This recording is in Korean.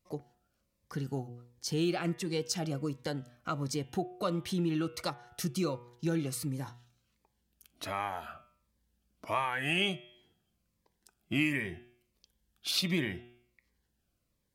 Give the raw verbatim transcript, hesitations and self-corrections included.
고 그리고 제일 안쪽에 자리하고 있던 아버지의 복권 비밀 노트가 드디어 열렸습니다. 자, 봐이. 일, 십일,